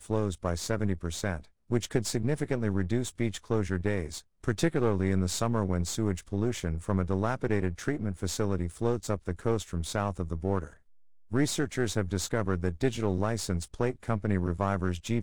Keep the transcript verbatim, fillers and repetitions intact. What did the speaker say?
flows by seventy percent, which could significantly reduce beach closure days, particularly in the summer when sewage pollution from a dilapidated treatment facility floats up the coast from south of the border. Researchers have discovered that digital license plate company Reviver's G